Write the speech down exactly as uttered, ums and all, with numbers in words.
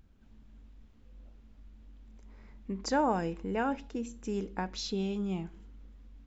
джой легкий стиль общения